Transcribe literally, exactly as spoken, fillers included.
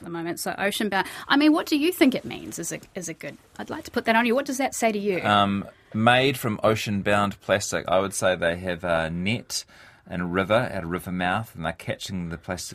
the moment. So ocean-bound. I mean, what do you think it means as a, as a good... I'd like to put that on you. What does that say to you? Um, made from ocean-bound plastic. I would say they have a net and a river at a river mouth, and they're catching the plastic